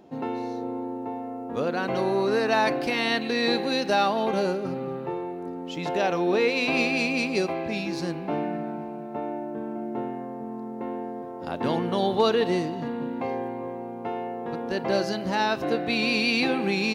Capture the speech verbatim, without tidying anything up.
but I know that I can't live without her. She's got a way of pleasing. I don't know what it is, but there doesn't have to be a reason.